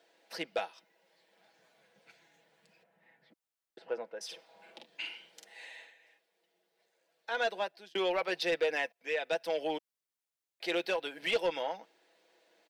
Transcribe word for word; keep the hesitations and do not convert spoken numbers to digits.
Trip bar. Présentation. À ma droite, toujours Robert J. Bennett, né à Baton Rouge, qui est l'auteur de huit romans